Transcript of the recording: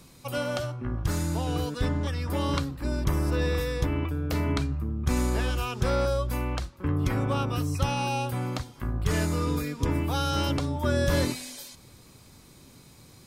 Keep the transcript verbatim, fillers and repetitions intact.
More than anyone could say, and I know with you by my side, together we will find a way.